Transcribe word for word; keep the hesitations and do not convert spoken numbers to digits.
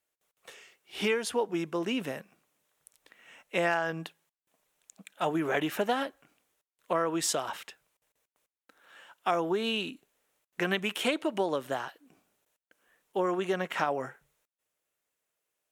Here's what we believe in. And are we ready for that? Or are we soft? Are we going to be capable of that? Or are we going to cower?